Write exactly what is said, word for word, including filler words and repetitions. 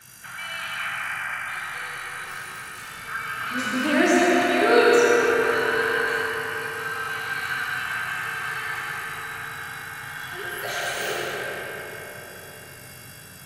They're so cute!